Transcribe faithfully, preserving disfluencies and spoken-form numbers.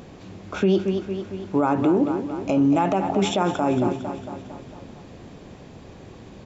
Crete, Radu, and Nadakusa Gayu.